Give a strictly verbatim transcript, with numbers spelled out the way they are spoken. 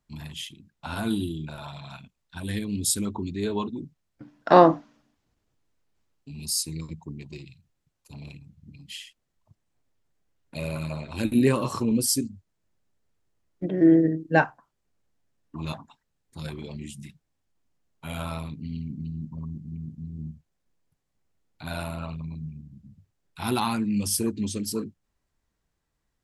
ماشي. هل آه، هل هي ممثلة كوميدية برضو؟ اه. ممثلة كوميدية. تمام ماشي. آه هل ليها أخ ممثل؟ لا. لا. طيب يبقى مش دي. آه م- م- م- م- م. آه هل عن مثلت مسلسل؟